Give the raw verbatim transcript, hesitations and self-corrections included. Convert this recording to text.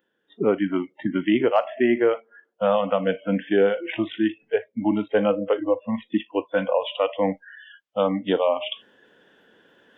äh, diese, diese Wege, Radwege. Äh, und damit sind wir schlusslich, die besten Bundesländer sind bei über fünfzig Prozent Ausstattung ähm, ihrer